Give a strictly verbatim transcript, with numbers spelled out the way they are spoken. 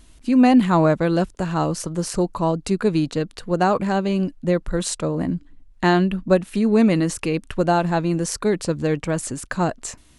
Few men, however, left the house of the so-called Duke of Egypt without having their purse stolen, and but few women escaped without having the skirts of their dresses cut.